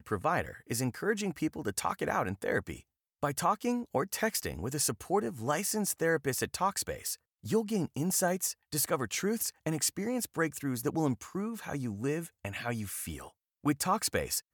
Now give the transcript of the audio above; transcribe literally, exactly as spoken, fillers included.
provider is encouraging people to talk it out in therapy. By talking or texting with a supportive, licensed therapist at Talkspace, you'll gain insights, discover truths, and experience breakthroughs that will improve how you live and how you feel. With Talkspace,